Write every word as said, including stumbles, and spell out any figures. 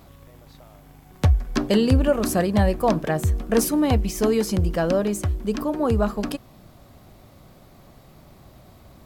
El libro Rosarina de Compras resume episodios y indicadores de cómo y bajo qué